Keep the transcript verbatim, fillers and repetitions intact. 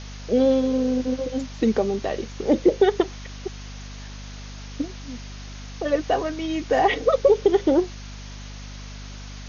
Mm, sin comentarios. Pero está bonita.